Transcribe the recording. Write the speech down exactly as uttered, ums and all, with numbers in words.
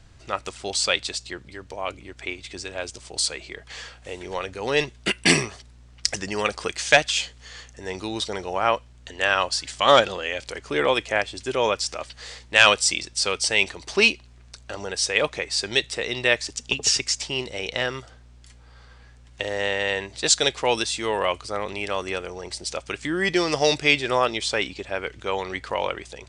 not the full site, just your your blog, your page, because it has the full site here. And you want to go in, and then you want to click fetch, and then Google's going to go out. And now, see, finally, after I cleared all the caches, did all that stuff, now it sees it. So it's saying complete. I'm going to say, okay, submit to index. It's eight sixteen A M And just going to crawl this U R L because I don't need all the other links and stuff. But if you're redoing the home page and all on your site, you could have it go and recrawl everything.